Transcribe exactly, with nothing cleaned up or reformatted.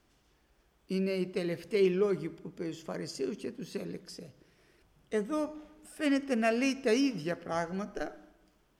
Είναι οι τελευταίοι λόγοι που είπε στους Φαρισαίους και τους έλεξε. Εδώ φαίνεται να λέει τα ίδια πράγματα